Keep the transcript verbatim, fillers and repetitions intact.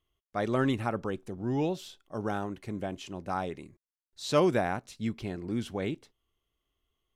by learning how to break the rules around conventional dieting so that you can lose weight,